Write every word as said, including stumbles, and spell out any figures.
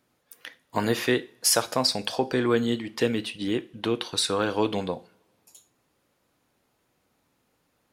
En effet, certains sont trop éloignés du thème étudié, d'autres seraient redondants.